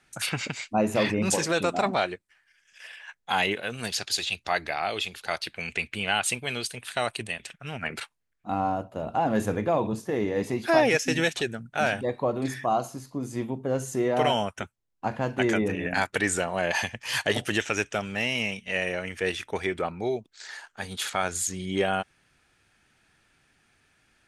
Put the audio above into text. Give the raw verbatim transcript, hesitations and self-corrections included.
Mas alguém Não sei se pode vai dar tirar. trabalho. Aí, eu não lembro se a pessoa tinha que pagar ou tinha que ficar, tipo, um tempinho. Ah, cinco minutos tem que ficar aqui dentro. Eu não lembro. Ah, tá. Ah, mas é legal, gostei. Aí a gente faz É, ia ser assim, divertido. a Ah, gente é. decora um espaço exclusivo para ser a, Pronto. a A cadeia, cadeia, né? a prisão, é. A gente podia fazer também, é, ao invés de Correio do Amor, a gente fazia